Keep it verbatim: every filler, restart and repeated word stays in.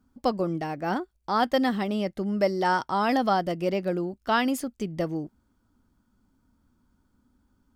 ಕೋಪಗೊಂಡಾಗ ಆತನ ಹಣೆಯ ತುಂಬೆಲ್ಲಾ ಆಳವಾದ ಗೆರೆಗಳು ಕಾಣಿಸುತ್ತಿದ್ದವು.